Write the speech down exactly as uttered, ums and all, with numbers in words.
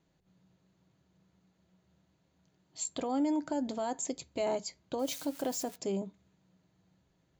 строменко двадцать пять точка красоты